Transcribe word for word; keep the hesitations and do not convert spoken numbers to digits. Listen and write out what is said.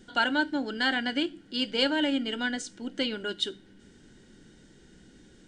పరమాత్మ ఉన్నారన్నదే ఈ దేవాలయ నిర్మాణ స్ఫూర్తి ఉండొచ్చు.